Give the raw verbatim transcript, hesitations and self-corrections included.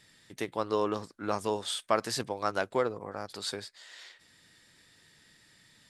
¿viste? Cuando los, las dos partes se pongan de acuerdo, ¿verdad? Entonces,